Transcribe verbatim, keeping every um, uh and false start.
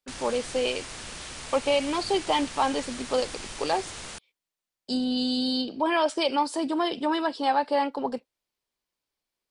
por ese, porque no soy tan fan de ese tipo de películas. Y bueno, es que no sé, yo me, yo me imaginaba que eran como que